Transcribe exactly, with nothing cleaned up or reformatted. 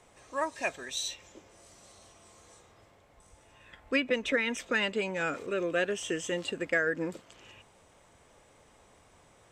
row covers. We'd been transplanting uh, little lettuces into the garden,